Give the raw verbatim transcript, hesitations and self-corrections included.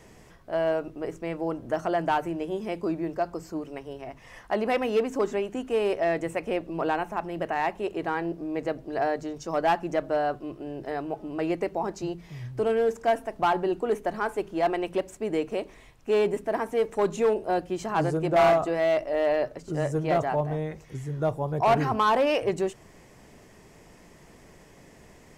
इसमें वो दखल अंदाजी नहीं है, कोई भी उनका कसूर नहीं है। अली भाई, मैं ये भी सोच रही थी कि जैसा कि मौलाना साहब ने बताया कि ईरान में जब जिन शहदा की जब मैयतें पहुंची तो उन्होंने उसका इस्तकबाल बिल्कुल इस तरह से किया, मैंने क्लिप्स भी देखे कि जिस तरह से फौजियों की शहादत के बाद जो है किया जाता है, और हमारे जो